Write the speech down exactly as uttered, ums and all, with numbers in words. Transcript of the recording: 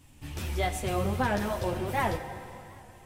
ya sea urbano o rural.